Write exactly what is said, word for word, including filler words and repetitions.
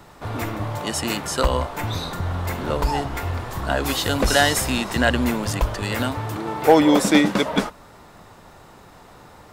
You see it, so love it. I wish I could I see it in the music too, you know. Oh, you see the, the